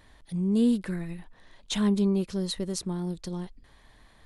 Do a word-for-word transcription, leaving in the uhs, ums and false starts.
"A negro," chimed in Nicholas with a smile of delight.